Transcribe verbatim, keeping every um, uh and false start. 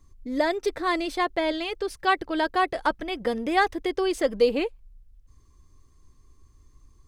Lunch खाने शा पैह्लें तुस घट्ट कोला घट्ट अपने गंदे हत्थ ते धोई सकदे हे।